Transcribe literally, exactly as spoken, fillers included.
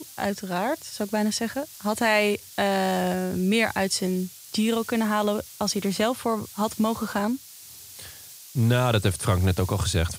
uiteraard, zou ik bijna zeggen. Had hij uh, meer uit zijn Giro kunnen halen als hij er zelf voor had mogen gaan? Nou, dat heeft Frank net ook al gezegd.